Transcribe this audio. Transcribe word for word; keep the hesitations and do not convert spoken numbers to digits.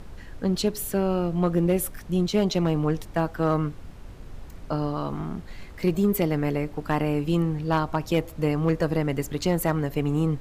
încep să mă gândesc din ce în ce mai mult dacă uh, credințele mele cu care vin la pachet de multă vreme despre ce înseamnă feminin